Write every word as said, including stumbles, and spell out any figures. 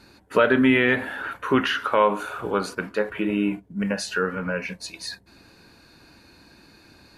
Vladimir Puchkov was the Deputy Minister of Emergencies.